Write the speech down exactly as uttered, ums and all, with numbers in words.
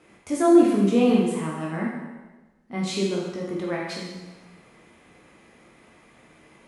'Tis only from James, however," and she looked at the direction.